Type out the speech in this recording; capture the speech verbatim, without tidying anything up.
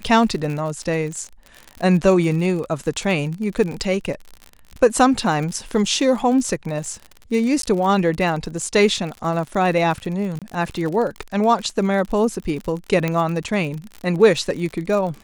counted in those days, and though you knew of the train, you couldn't take it. But sometimes, from sheer homesickness, you used to wander down to the station on a Friday afternoon after your work and watch the Mariposa people getting on the train and wish that you could go.